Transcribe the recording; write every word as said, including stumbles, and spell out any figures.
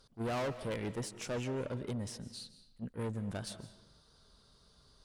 We all carry this treasure of innocence in earthen vessel.